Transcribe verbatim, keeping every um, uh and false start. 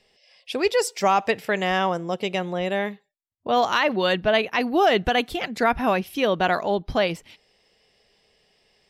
Should we just drop it for now and look again later? Well, I would, but I, I would, but I can't drop how I feel about our old place.